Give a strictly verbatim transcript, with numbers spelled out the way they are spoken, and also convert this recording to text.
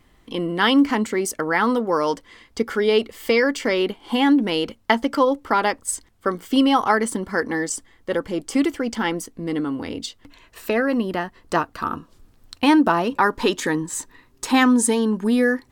in nine countries around the world to create fair trade, handmade, ethical products from female artisan partners that are paid two to three times minimum wage. fair anita dot com. And by our patrons, Tam Zane Weir,